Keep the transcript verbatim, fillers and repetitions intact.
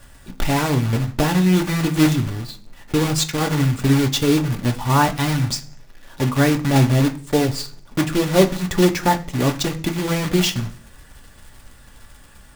empowering the battery of individuals who are struggling for the achievement of high aims, a great magnetic force which will help you to attract the object of your ambition.